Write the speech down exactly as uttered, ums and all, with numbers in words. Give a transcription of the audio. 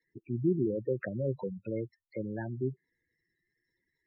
i biblioteca molt complet en l'àmbit